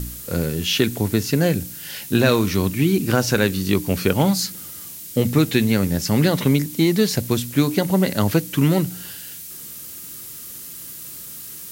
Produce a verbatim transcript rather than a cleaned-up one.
euh, chez le professionnel. Là, aujourd'hui, grâce à la visioconférence, on peut tenir une assemblée entre midi et deux. Ça pose plus aucun problème. Et en fait, tout le monde...